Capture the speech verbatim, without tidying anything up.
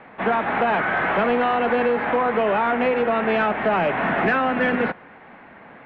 Drops back. Coming on a bit is Forgo, our native on the outside. Now and then the